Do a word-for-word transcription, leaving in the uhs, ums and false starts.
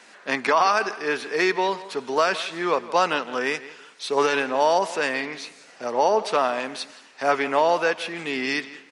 And God is able to bless you abundantly, so that in all things, at all times, having all that you need,